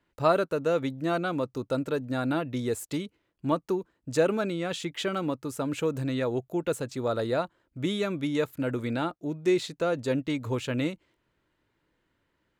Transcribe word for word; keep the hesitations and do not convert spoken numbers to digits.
ಭಾರತದ ವಿಜ್ಞಾನ ಮತ್ತು ತಂತ್ರಜ್ಞಾನ ಡಿಎಸ್ಟಿ ಮತ್ತು ಜರ್ಮನಿಯ ಶಿಕ್ಷಣ ಮತ್ತು ಸಂಶೋಧನೆಯ ಒಕ್ಕೂಟ ಸಚಿವಾಲಯ ಬಿಎಂಬಿಎಫ್ ನಡುವಿನ ಉದ್ದೇಶಿತ ಜಂಟಿ ಘೋಷಣೆ